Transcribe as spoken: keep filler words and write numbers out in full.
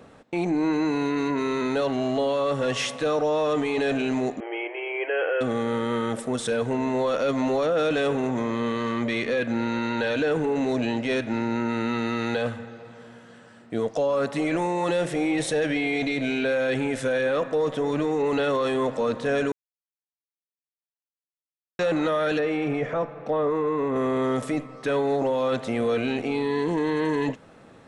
إن الله اشترى من المؤمنين أنفسهم وأموالهم بأن لهم الجنة يقاتلون في سبيل الله فيقتلون ويقتلون عليه حقا في التوراة والإنجيل